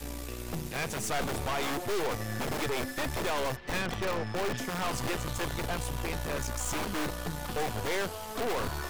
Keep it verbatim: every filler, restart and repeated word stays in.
That's at Cyber's Bayou Ford. You can get a fifty dollar half shell Oyster House gift certificate and some fantastic seafood over there, or